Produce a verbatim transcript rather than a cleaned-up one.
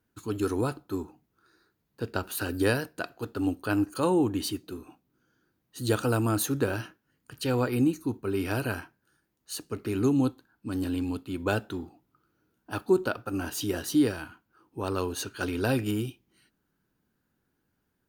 Sekujur waktu, tetap saja tak kutemukan kau di situ. Sejak lama sudah, kecewa ini kupelihara, seperti lumut menyelimuti batu. Aku tak pernah sia-sia, walau sekali lagi